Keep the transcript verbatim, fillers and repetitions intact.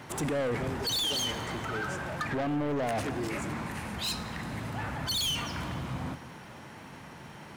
To go. One more left.